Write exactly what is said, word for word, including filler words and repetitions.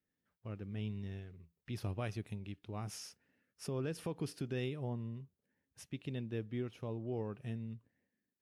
what are the main um, piece of advice you can give to us. So let's focus today on speaking in the virtual world. And